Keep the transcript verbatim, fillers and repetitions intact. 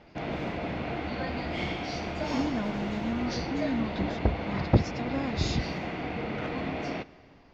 нина у меня не может ни минуты успокоить представляешь